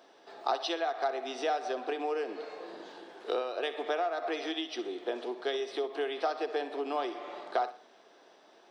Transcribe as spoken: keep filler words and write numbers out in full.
acelea care vizează, în primul rând, recuperarea prejudiciului, pentru că este o prioritate pentru noi ca